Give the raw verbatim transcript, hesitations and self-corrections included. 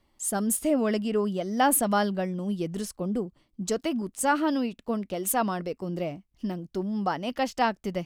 ಸಂಸ್ಥೆ ಒಳಗಿರೋ ಎಲ್ಲಾ ಸವಾಲ್ಗಳ್ನೂ ಎದುರುಸ್ಕೊಂಡು, ಜೊತೆಗ್ ಉತ್ಸಾಹನೂ ಇಟ್ಕೊಂಡ್ ಕೆಲ್ಸ ಮಾಡ್ಬೇಕೂಂದ್ರೆ ನಂಗ್ ತುಂಬಾನೇ ಕಷ್ಟ ಆಗ್ತಿದೆ.